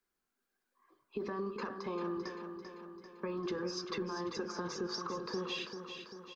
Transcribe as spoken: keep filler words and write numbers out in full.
He then captained Rangers to nine successive Scottish